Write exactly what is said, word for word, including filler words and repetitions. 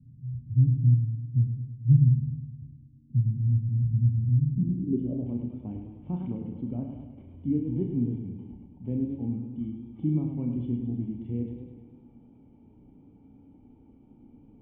Ich habe heute zwei Fachleute zu Gast, die es wissen müssen, wenn es um die klimafreundliche Mobilität